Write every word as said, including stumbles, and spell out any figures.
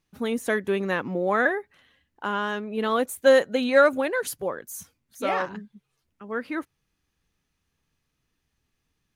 definitely start doing that more. Um, you know, it's the, the year of winter sports. So yeah. we're here.